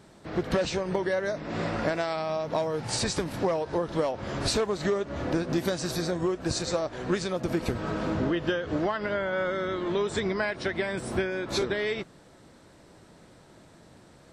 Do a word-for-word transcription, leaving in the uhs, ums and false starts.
Put pressure on Bulgaria, and uh, our system well worked well. Serve was good, the defensive system good. This is a reason of the victory. With uh, one uh, losing match against uh, today. Sure.